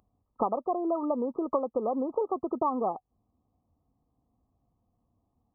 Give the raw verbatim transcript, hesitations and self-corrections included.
கடற்கரையில உள்ள நீச்சல் குளத்துல நீச்சல் கத்துக்கிட்டாங்க.